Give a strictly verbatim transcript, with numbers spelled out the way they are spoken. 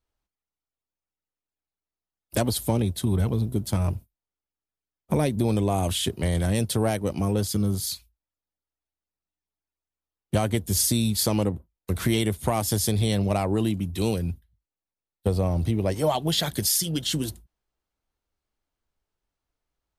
That was funny, too. That was a good time. I like doing the live shit, man. I interact with my listeners. Y'all get to see some of the, the creative process in here and what I really be doing. Because um, people are like, yo, I wish I could see what you was